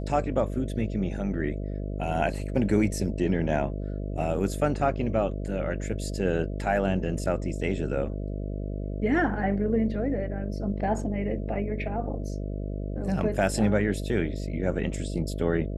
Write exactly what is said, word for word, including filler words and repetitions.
talking about food's making me hungry. Uh, I think I'm gonna go eat some dinner now. Uh, it was fun talking about uh, our trips to Thailand and Southeast Asia, though. Yeah, I really enjoyed it. I was I'm fascinated by your travels. So, yeah, I'm but, fascinated um, by yours too. You, see, you have an interesting story.